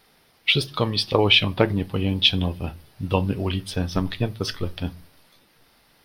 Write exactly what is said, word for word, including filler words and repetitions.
"Wszystko mi stało się tak niepojęcie nowe: domy, ulice, zamknięte sklepy."